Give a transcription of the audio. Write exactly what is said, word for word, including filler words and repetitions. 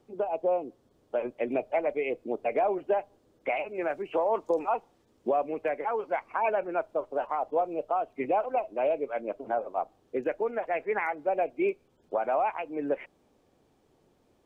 بقى تاني المساله بقت متجاوزه كأن ما فيش شعور في مصر، ومتجاوزه حاله من التصريحات والنقاش في دوله لا يجب ان يكون هذا الامر. اذا كنا خايفين على البلد دي، وانا واحد من اللي